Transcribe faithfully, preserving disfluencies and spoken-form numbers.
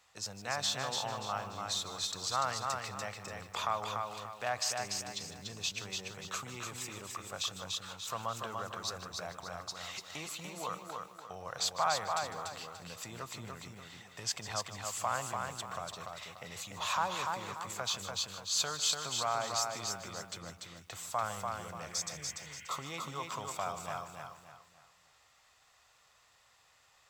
is a national online resource designed to connect and empower backstage and administrative and creative theater professionals from underrepresented backgrounds. If you work or aspire to work in the theater community, this can help you find your next project. And if you hire theater professionals, search the Rise Theater Directory to find your next team. Create your profile now.